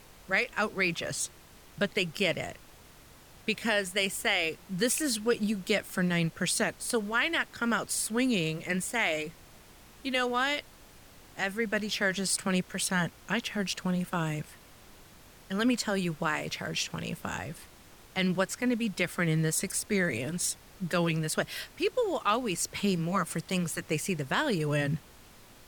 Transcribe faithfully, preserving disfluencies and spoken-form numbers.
right? Outrageous. But they get it because they say, this is what you get for nine percent. So why not come out swinging and say, you know what? Everybody charges twenty percent. I charge twenty-five. And let me tell you why I charge twenty-five and what's going to be different in this experience going this way. People will always pay more for things that they see the value in.